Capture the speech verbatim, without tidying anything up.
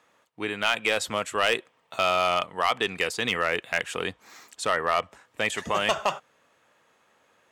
We did not guess much right. Uh, Rob didn't guess any right, actually. Sorry, Rob. Thanks for playing.